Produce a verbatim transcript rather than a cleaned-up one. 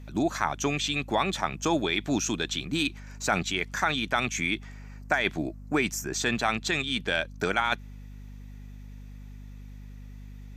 卢卡中心广场周围部署的警力上街抗议当局逮捕为此伸张正义的德拉